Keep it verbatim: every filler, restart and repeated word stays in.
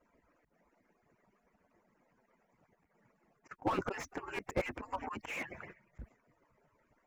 Сколько стоит Apple Watch?